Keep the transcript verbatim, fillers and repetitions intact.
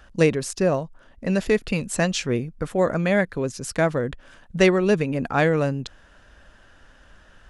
Later still, in the fifteenth century, before America was discovered, they were living in Ireland.